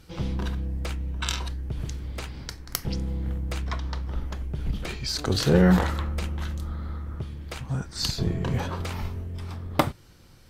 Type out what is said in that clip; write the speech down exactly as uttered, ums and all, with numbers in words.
Piece goes there. Let's see.